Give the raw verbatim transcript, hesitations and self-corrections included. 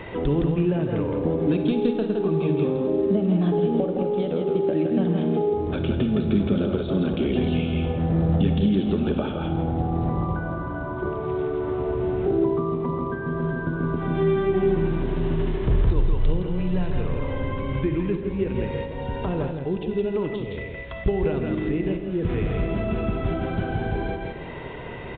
Doctor Milagro. ¿De quién te estás escondiendo? De mi madre, porque quiero hospitalizarme. Aquí tengo escrito a la persona que elegí. Y aquí es donde va. Doctor Milagro. De lunes a viernes a las ocho de la noche. Por Antena siete.